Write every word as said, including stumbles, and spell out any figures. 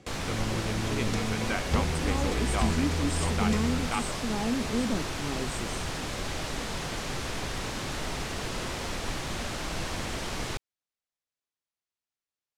变成存在，让我们可以收集到老大联盟的大小。